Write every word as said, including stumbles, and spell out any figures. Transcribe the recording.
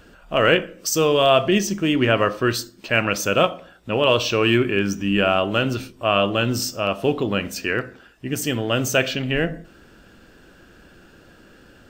All right, so uh, basically we have our first camera set up. Now what I'll show you is the uh, lens, uh, lens uh, focal lengths here. You can see in the lens section here,